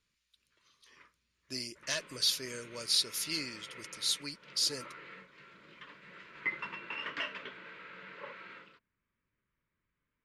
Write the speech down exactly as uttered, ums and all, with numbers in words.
The atmosphere was suffused with the sweet scent